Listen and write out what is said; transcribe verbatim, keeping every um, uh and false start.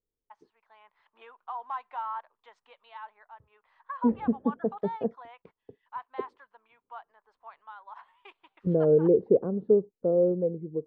As we can. Mute. Oh my god. Just get me out of here. Unmute. I hope you have a wonderful day. Click. I've mastered the mute button at this point in my life. No, literally, I'm sure so many people